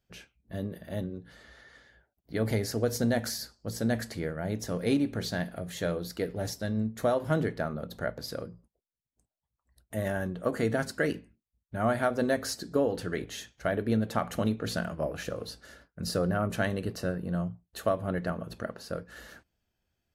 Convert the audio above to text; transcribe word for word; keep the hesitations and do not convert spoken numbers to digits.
And and okay, so what's the next what's the next tier, right? So eighty percent of shows get less than twelve hundred downloads per episode. And okay, that's great. Now I have the next goal to reach. Try to be in the top twenty percent of all the shows. And so now I'm trying to get to, you know, twelve hundred downloads per episode.